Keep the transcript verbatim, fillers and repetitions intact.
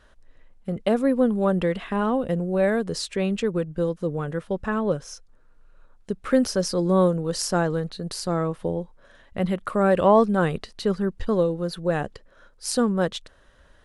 and everyone wondered how and where the stranger would build the wonderful palace. The princess alone was silent and sorrowful, and had cried all night till her pillow was wet, so much